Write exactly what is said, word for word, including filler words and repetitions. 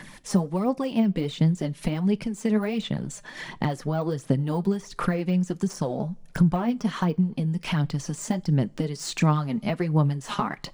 So worldly ambitions and family considerations, as well as the noblest cravings of the soul, combine to heighten in the Countess a sentiment that is strong in every woman's heart,